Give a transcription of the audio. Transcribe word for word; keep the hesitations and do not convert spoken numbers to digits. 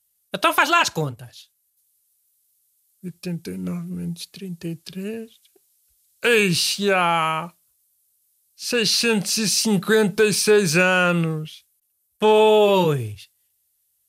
Então faz lá as contas. oitenta e nove menos trinta e três... Eixa! seiscentos e cinquenta e seis anos. Pois.